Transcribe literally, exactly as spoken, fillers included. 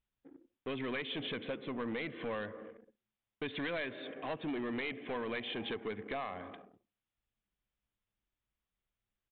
Those relationships, that's what we're made for. But it's to realize, ultimately, we're made for a relationship with God.